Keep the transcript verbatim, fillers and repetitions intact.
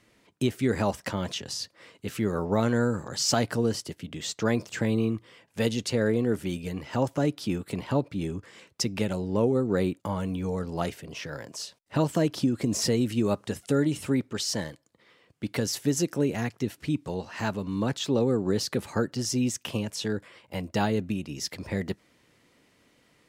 if you're health conscious. If you're a runner or a cyclist, if you do strength training, vegetarian or vegan, Health I Q can help you to get a lower rate on your life insurance. Health I Q can save you up to thirty-three percent because physically active people have a much lower risk of heart disease, cancer, and diabetes compared to